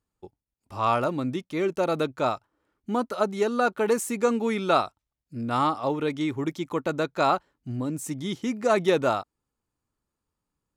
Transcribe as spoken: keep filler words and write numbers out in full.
ಭಾಳ ಮಂದಿ ಕೇಳ್ತಾರದಕ್ಕ ಮತ್ ಅದ್ ಎಲ್ಲಾ ಕಡೆ ಸಿಗಂಗೂ ಇಲ್ಲ, ನಾ ಅವ್ರಗಿ ಹುಡಕಿಕೊಟ್ಟದಕ್ಕ ಮನ್ಸಿಗಿ ಹಿಗ್ಗಾಗ್ಯಾದ.